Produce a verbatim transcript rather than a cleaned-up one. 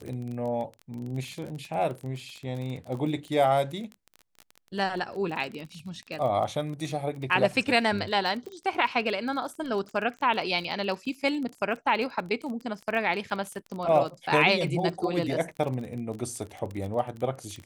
انه مش مش عارف، مش يعني اقول لك يا عادي. لا لا قول عادي مفيش مشكلة. اه عشان ما بديش احرق لك على فكرة انا م... لا لا انت مش تحرق حاجة، لان انا اصلا لو اتفرجت على يعني انا لو في فيلم اتفرجت عليه وحبيته ممكن اتفرج عليه خمس ست مرات، اه فعادي انك تقول الكوميدي اكثر من انه قصة حب، يعني واحد بركزش